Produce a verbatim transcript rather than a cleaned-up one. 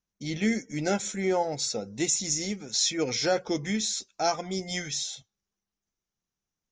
Il eut une influence décisive sur Jacobus Arminius.